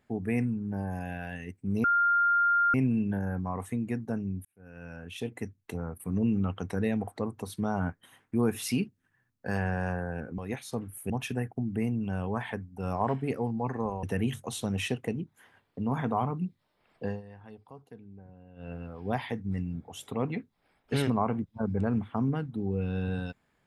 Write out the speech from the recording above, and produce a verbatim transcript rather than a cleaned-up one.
وبين آه، اتنين آه، معروفين جدا في شركة آه، فنون قتالية مختلطة اسمها يو اف سي. ما يحصل في الماتش ده يكون بين آه، واحد عربي، أول مرة في تاريخ أصلا الشركة دي إن واحد عربي آه، هيقاتل آه، واحد من أستراليا. اسم امم. العربي ده بلال محمد.